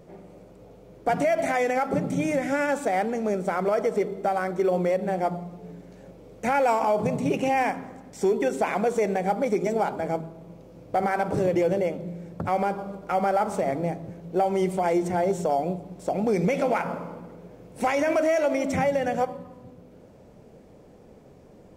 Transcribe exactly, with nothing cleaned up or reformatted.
ประเทศไทยนะครับพื้นที่ ห้าแสนหนึ่งหมื่นสามร้อยเจ็ดสิบ ตารางกิโลเมตรนะครับถ้าเราเอาพื้นที่แค่ ศูนย์จุดสามเปอร์เซ็นต์ นะครับไม่ถึงจังหวัดนะครับประมาณอำเภอเดียวนั่นเองเอามาเอามารับแสงเนี่ยเรามีไฟใช้สองสองหมื่นเมกะวัตต์ไฟทั้งประเทศเรามีใช้เลยนะครับ